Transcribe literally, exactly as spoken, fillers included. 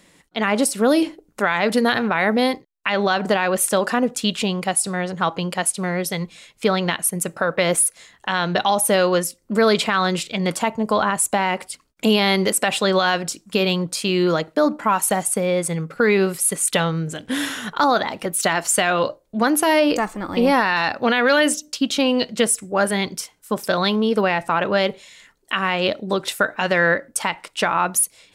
And I just really thrived in that environment. I loved that I was still kind of teaching customers and helping customers and feeling that sense of purpose, um, but also was really challenged in the technical aspect, and especially loved getting to like build processes and improve systems and all of that good stuff. So once I definitely, yeah, when I realized teaching just wasn't fulfilling me the way I thought it would, I looked for other tech jobs.